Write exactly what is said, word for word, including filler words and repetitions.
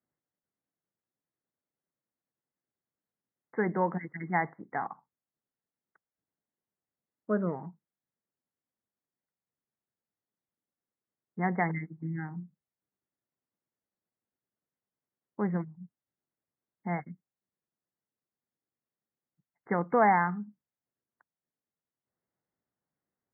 最多可以摘下几道？为什么？你要讲原因啊？为什么？哎，九对啊。